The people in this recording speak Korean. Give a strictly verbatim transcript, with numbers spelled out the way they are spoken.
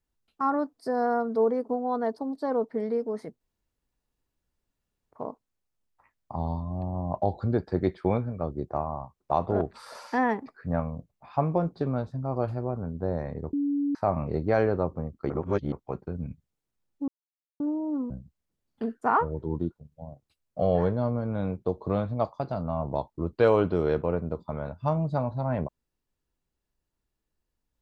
하루쯤 놀이공원을 통째로 빌리고 싶어. 아, 어, 근데 되게 좋은 생각이다. 응, 나도 응, 그냥 한 번쯤은 생각을 해봤는데, 이렇게 막상 얘기하려다 보니까 이런 거 있거든. 음, 진짜? 어, 놀이공원. 어, 왜냐하면은 또 그런 생각 하잖아. 막 롯데월드 에버랜드 가면 항상 사람이